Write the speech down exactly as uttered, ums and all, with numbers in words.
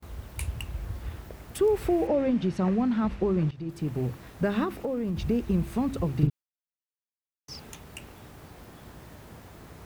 Two full oranges and one half orange dey table. The half orange dey in front of the